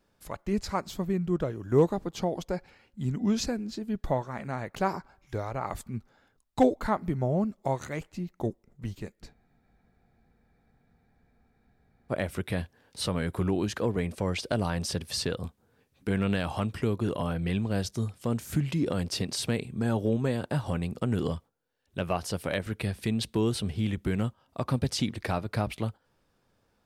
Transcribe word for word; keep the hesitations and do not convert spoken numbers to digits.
Fra det transfervindue, der jo lukker på torsdag, i en udsendelse, vi påregner er klar lørdag aften. God kamp i morgen og rigtig god weekend. For Africa, som er økologisk og Rainforest Alliance certificeret. Bønnerne er håndplukket og er mellemristet for en fyldig og intens smag med aromaer af honning og nødder. Lavazza for Africa findes både som hele bønner og kompatible kaffekapsler,